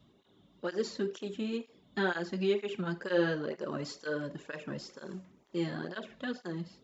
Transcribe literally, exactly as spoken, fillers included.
Was it Tsukiji? Ah, Tsukiji Fish Market, like the oyster, the fresh oyster. Yeah, that's that's nice.